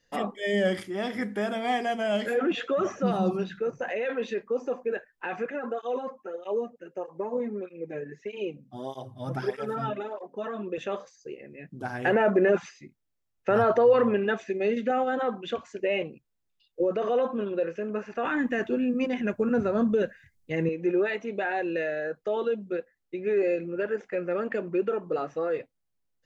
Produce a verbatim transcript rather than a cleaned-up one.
اه. يا اخي يا اخي انت، انا مال انا يا اخي. مش قصة مش قصة هي مش القصة في كده على فكرة، ده غلط غلط تربوي من المدرسين. اه اه، ده المفروض حقيقة ان انا فعلا. لا اقارن بشخص يعني، ده حقيقة. انا بنفسي، ده فانا اطور من نفسي، ماليش دعوة انا بشخص تاني. هو ده غلط من المدرسين. بس طبعا انت هتقول لمين؟ احنا كنا زمان ب... يعني دلوقتي بقى الطالب يجي المدرس، كان زمان كان بيضرب بالعصاية.